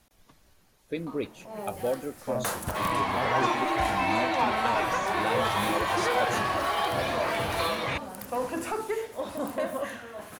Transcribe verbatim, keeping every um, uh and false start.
Finn Bridge, a border crossing between the Arctic and Northern Ice, lies near Scottsdale.